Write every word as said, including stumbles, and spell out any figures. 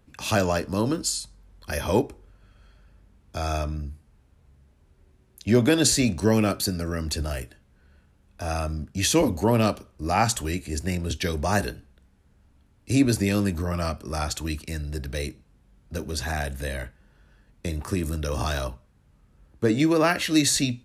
highlight moments, I hope. Um, you're going to see grown-ups in the room tonight. Um, you saw a grown-up last week. His name was Joe Biden. He was the only grown-up last week in the debate that was had there in Cleveland, Ohio. But you will actually see